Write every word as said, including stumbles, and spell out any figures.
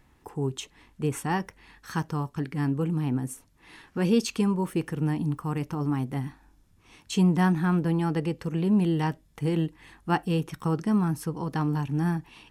ko'ch desak xato qilgan bo'lmaymiz va hech kim bu fikrni inkor eta olmaydi. Chindan ham dunyodagi turli millat, til va e'tiqodga mansub odamlarni